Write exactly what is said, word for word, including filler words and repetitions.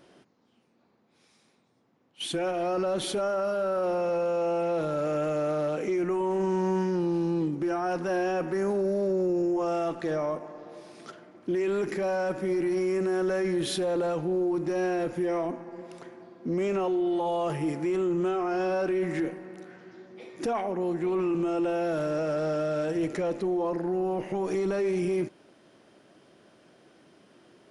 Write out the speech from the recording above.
سأل سائل بعذاب واقع للكافرين ليس له دافع من الله ذي المعارج تعرج الملائكة والروح إليه